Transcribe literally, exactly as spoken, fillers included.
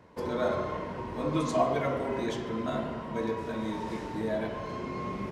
ಒಂದು ಸಾವಿರ ಕೋಟಿಯಷ್ಟನ್ನು ಬಜೆಟ್ನಲ್ಲಿ ಇಟ್ಟಿದ್ದಾರೆ.